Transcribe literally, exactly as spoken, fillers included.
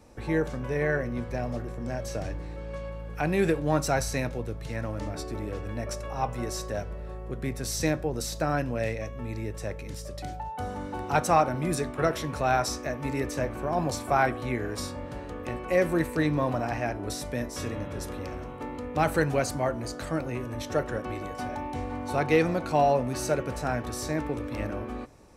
here from there, and you've downloaded from that side. I knew that once I sampled the piano in my studio, the next obvious step would be to sample the Steinway at Mediatek Institute. I taught a music production class at Mediatek for almost five years, and every free moment I had was spent sitting at this piano. My friend Wes Martin is currently an instructor at Mediatek, so I gave him a call and we set up a time to sample the piano